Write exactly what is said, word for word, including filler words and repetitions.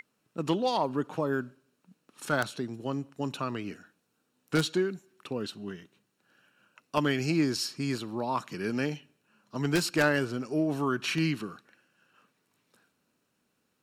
The law required fasting one one time a year. This dude, twice a week. I mean, he is he's a rocket, isn't he? I mean, this guy is an overachiever.